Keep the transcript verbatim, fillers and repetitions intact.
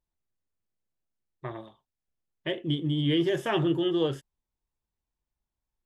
啊，哎，你你原先上份工作是